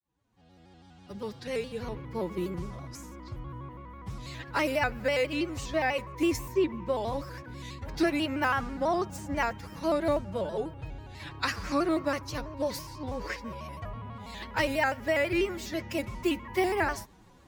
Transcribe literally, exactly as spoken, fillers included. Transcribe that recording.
bo to je jeho povinnosť. A ja verím, že aj ty si Boh, ktorý má moc nad chorobou a choroba ťa posluchne. A ja verím, že keď ty teraz